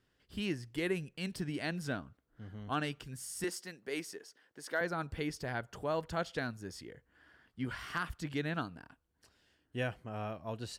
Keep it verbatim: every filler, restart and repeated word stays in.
He is getting into the end zone mm-hmm. on a consistent basis. This guy's on pace to have twelve touchdowns this year. You have to get in on that. Yeah, uh, I'll just